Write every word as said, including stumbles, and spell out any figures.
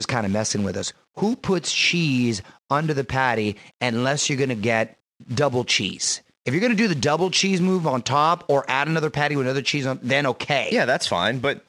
was kind of messing with us. Who puts cheese under the patty unless you're going to get double cheese? If you're going to do the double cheese move on top or add another patty with another cheese on, then okay. Yeah, that's fine. But